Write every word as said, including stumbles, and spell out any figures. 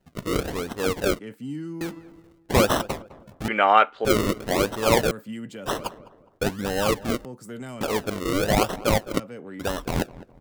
If you do not play with it, or if you just ignore people, because there's now an open aspect of it where you don't